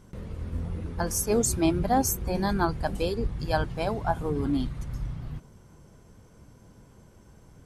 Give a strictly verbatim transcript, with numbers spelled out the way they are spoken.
Els seus membres tenen el capell i el peu arrodonit.